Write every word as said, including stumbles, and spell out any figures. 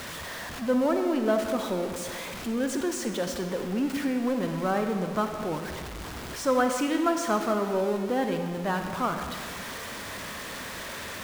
The morning we left the Holts, Elizabeth suggested that we three women ride in the buckboard, so I seated myself on a roll of bedding in the back part.